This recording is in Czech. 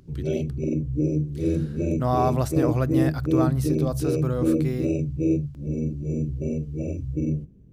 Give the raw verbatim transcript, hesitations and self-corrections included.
být líp. No a vlastně ohledně aktuální situace zbrojovky